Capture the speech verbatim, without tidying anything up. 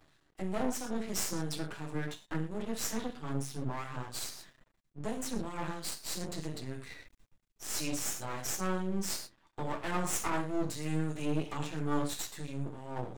And then some of his sons recovered and would have set upon Sir Marhaus. Then Sir Marhaus said to the Duke, Cease thy sons, or else I will do the uttermost to you all.